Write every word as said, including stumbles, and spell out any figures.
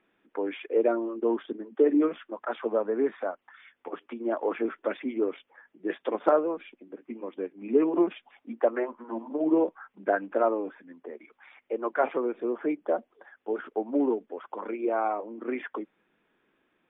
pois eran dous cementerios. No caso da Devesa, pois tiña os seus pasillos destrozados, invertimos dez mil euros, e tamén no muro da entrada do cementerio. E no caso de Cedofeita, pois o muro pois corría un risco